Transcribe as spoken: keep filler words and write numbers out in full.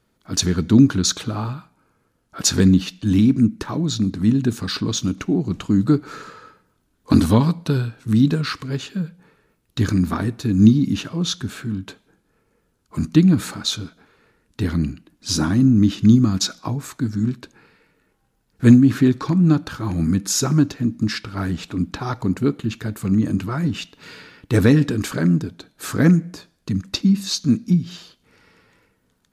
als wäre Dunkles klar, als wenn nicht Leben tausend wilde, verschlossene Tore trüge und Worte widerspreche, deren Weite nie ich ausgefüllt, und Dinge fasse, deren Sein mich niemals aufgewühlt, wenn mich willkommener Traum mit Sammethänden streicht und Tag und Wirklichkeit von mir entweicht, der Welt entfremdet, fremd dem tiefsten Ich,